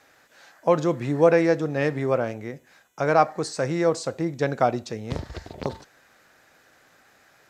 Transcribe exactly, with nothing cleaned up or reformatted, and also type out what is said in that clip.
और जो व्यूअर है या जो नए व्यूअर आएंगे, अगर आपको सही और सटीक जानकारी चाहिए तो